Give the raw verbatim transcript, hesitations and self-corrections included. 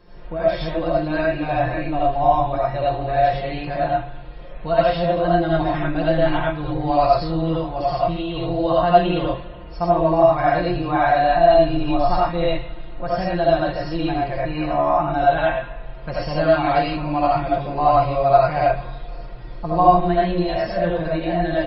وأشهد أن لا إله إلا الله وحده لا شريك له وأشهد أن محمدا عبده ورسوله وصفيه وخليله صلى الله عليه وعلى آله وصحبه وسلم تسليما كثيرا. أما بعد، فالسلام عليكم ورحمة الله وبركاته. اللهم إني أسألك بأن لك